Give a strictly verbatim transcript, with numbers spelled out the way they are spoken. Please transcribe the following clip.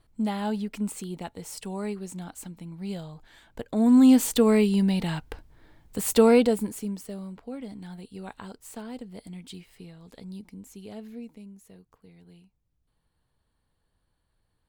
Now you can see that this story was not something real, but only a story you made up. The story doesn't seem so important now that you are outside of the energy field and you can see everything so clearly.